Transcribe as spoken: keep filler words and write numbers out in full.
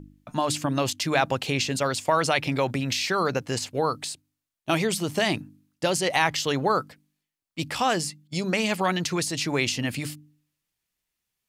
most from those two applications are, as far as I can go, being sure that this works. Now, here's the thing. Does it actually work? Because you may have run into a situation if you